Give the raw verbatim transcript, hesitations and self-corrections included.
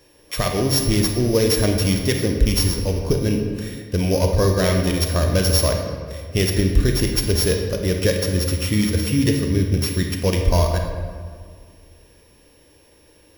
travels, he is always having to use different pieces of equipment than what are programmed in his current mesosite. He has been pretty explicit that the objective is to choose a few different movements for each body part